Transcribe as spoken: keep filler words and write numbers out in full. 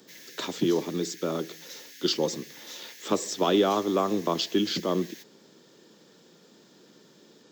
Café Johannisberg geschlossen. Fast zwei Jahre lang war Stillstand.